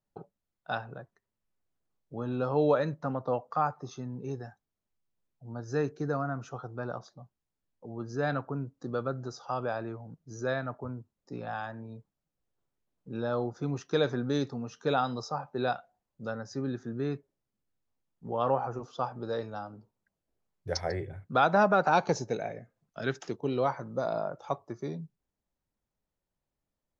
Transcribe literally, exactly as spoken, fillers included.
أهلك، واللي هو أنت ما توقعتش إن إيه ده، هُم إزاي كده وأنا مش واخد بالي أصلًا، وإزاي أنا كنت بابَدّي صحابي عليهم، إزاي أنا كنت يعني لو في مشكلة في البيت ومشكلة عند صاحبي لأ، ده أنا أسيب اللي في البيت وأروح أشوف صاحبي ده إيه اللي عنده. دي حقيقة. بعدها بقى اتعكست الآية، عرفت كل واحد بقى اتحط فين.